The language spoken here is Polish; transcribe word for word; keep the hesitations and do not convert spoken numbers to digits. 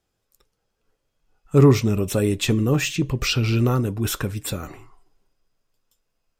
Różne rodzaje ciemności poprzerzynane błyskawicami.